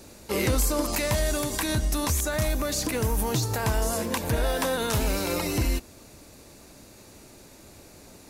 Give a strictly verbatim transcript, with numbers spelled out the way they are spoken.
Eu só quero que tu saibas que eu vou estar.